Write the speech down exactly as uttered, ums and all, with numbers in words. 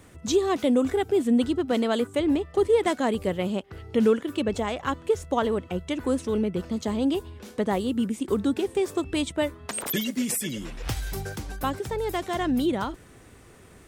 जी हाँ, तेंदुलकर अपनी जिंदगी पे बनने वाली फिल्म में खुद ही अदाकारी कर रहे हैं। तेंदुलकर के बजाय आप किस बॉलीवुड एक्टर को इस रोल में देखना चाहेंगे? बताइए बीबीसी उर्दू के फेसबुक पेज पर। बीबीसी। पाकिस्तानी अदाकारा मीरा